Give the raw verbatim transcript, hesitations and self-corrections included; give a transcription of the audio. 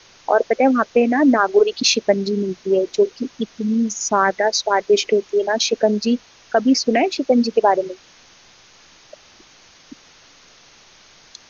और पता है वहाँ पे ना नागोरी की शिकंजी मिलती है जो कि इतनी ज्यादा स्वादिष्ट होती है ना शिकंजी। कभी सुना है शिकंजी के बारे में?